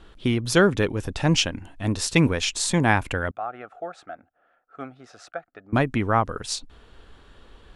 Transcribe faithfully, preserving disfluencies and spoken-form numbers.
He observed it with attention, and distinguished soon after a body of horsemen, whom he suspected might be robbers.